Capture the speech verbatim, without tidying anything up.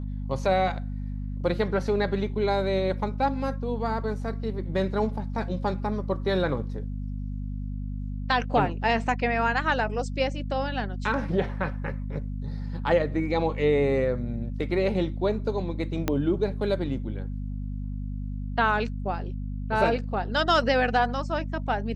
O sea, por ejemplo, hacer una película de fantasmas, tú vas a pensar que vendrá un, un fantasma por ti en la noche. Tal cual, hasta que me van a jalar los pies y todo en la noche. Ah, ya. Ah, ya, digamos, eh, te crees el cuento como que te involucras con la película. Tal cual, tal o sea, cual. No, no, de verdad no soy capaz. Mira,